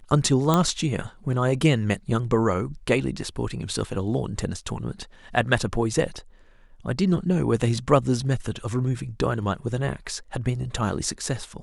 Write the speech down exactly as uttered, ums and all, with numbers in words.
Until last year, when I again met young Barreau gaily disporting himself at a lawn tennis tournament at Mattapoisett, I did not know whether his brother's method of removing dynamite with an axe had been entirely successful.